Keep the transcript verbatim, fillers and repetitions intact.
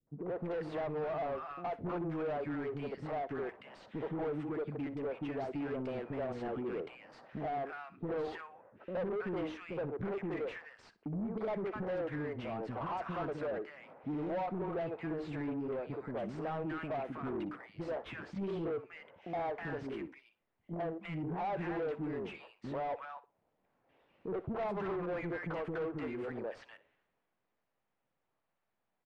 Witness level of unrealized attacker before you get to be directed the and ideas. Um, so, let me finish the picture. You got the clothes jeans, a hot summer day. You're walking down through the street, you're like ninety-five degrees, just humid as can be. And you have to wear your jeans. Well, it's probably more difficult to do for you, isn't it?